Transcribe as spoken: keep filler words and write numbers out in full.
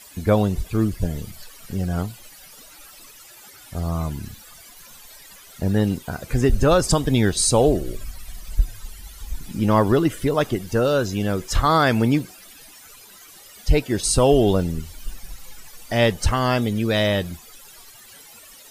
going through things, you know. Um, and then, because uh, it does something to your soul. You know, I really feel like it does. You know, time, when you take your soul and add time and you add